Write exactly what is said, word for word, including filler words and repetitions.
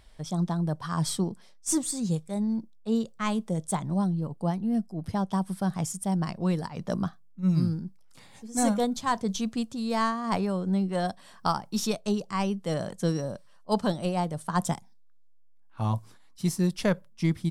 相当的趴数，是不是也跟 A I 的展望有关？因为股票大部分还是在买未来的嘛。嗯，是不是跟 Chat G P T 呀、啊，还有那个啊一些 A I 的这个 Open A I 的发展？好，其实 Chat G P